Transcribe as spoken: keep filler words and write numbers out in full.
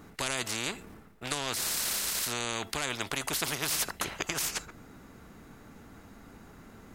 пародии, но с правильным прикусом.